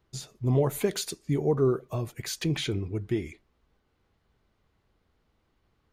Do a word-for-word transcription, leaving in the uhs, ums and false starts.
the more fixed the order of extinction would be.